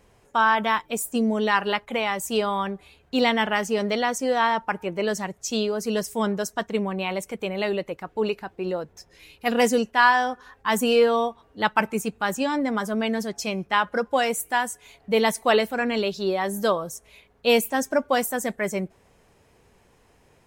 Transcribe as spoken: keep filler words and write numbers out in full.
para estimular la creación y la narración de la ciudad a partir de los archivos y los fondos patrimoniales que tiene la Biblioteca Pública Piloto. El resultado ha sido la participación de más o menos ochenta propuestas, de las cuales fueron elegidas dos. Estas propuestas se presentaron